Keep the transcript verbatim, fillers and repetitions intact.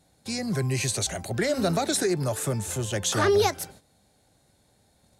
gehen. Wenn nicht, ist das kein Problem. Dann wartest du eben noch fünf, sechs Jahre. Komm jetzt.